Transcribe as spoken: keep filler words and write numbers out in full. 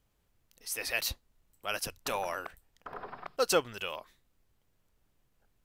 Is this it? Well, it's a door. Let's open the door.